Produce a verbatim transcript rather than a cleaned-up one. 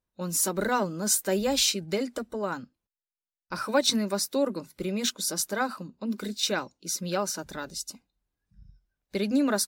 Он собрал настоящий дельтаплан. Охваченный восторгом вперемешку со страхом, он кричал и смеялся от радости. Перед ним раскрылся